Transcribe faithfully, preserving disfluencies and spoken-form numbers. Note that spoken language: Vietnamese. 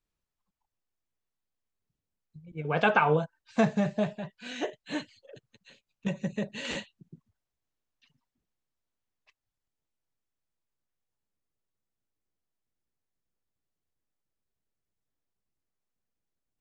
Cái gì quả táo tàu á?